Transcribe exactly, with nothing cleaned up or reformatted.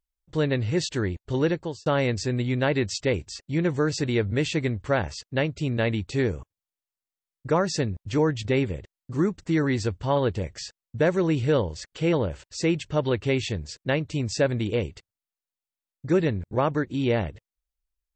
and History, Political Science in the United States, University of Michigan Press, nineteen ninety-two. Garson, George David. Group Theories of Politics. Beverly Hills, Calif., Sage Publications, nineteen seventy-eight. Gooden, Robert E. ed.